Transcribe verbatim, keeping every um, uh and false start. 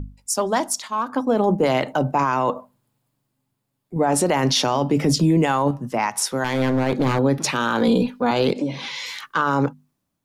So let's talk a little bit about residential, because you know that's where I am right now with Tommy, right? Yeah. Um,